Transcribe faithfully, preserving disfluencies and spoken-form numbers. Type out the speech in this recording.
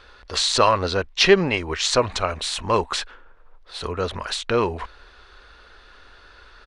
The sun is a chimney which sometimes smokes. So does my stove.